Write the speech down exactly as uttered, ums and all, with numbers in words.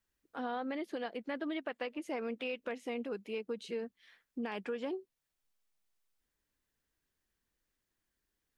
आ, मैंने सुना, इतना तो मुझे पता है कि सेवेंटी एट परसेंट होती है कुछ नाइट्रोजन।